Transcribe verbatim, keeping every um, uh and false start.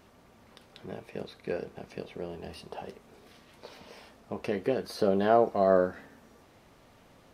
And that feels good. That feels really nice and tight. Okay, good. So now our